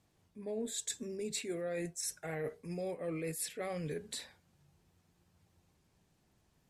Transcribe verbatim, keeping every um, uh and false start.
Most meteorites are more or less rounded.